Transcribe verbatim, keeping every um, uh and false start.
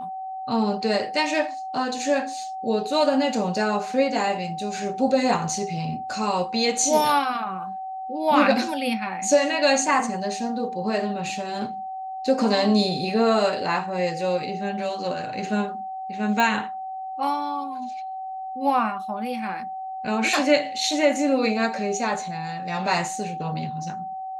嗯，对，但是呃，就是我做的那种叫 free diving，就是不背氧气瓶，靠憋气的哇那个，哇，这么厉害！所以那个下潜的深度不会那么深，就可能你哦一个来回也就一分钟左右，一分一分半。哦，哇，好厉害！然后世那界世界纪录应该可以下潜两百四十多米，好像。